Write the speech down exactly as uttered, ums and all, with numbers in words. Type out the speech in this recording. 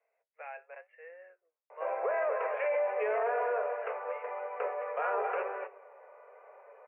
و البته ما